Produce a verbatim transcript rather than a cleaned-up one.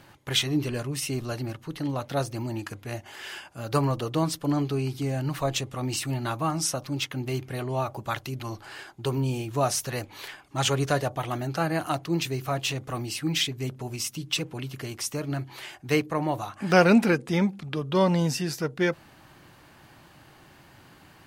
președintele Rusiei, Vladimir Putin, l-a tras de mânică pe uh, domnul Dodon, spunându-i nu face promisiuni în avans atunci când vei prelua cu partidul domniei voastre majoritatea parlamentară, atunci vei face promisiuni și vei povesti ce politică externă vei promova. Dar între timp, Dodon insistă pe